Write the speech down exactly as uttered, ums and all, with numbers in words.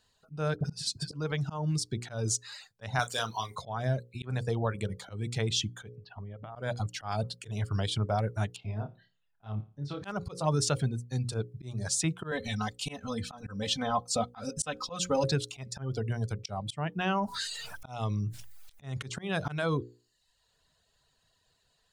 the living homes because they have them on quiet. Even if they were to get a COVID case, you couldn't tell me about it. I've tried getting information about it, and I can't. Um, and so it kind of puts all this stuff into, into being a secret, and I can't really find information out. So it's like close relatives can't tell me what they're doing at their jobs right now. Um, and Katrina, I know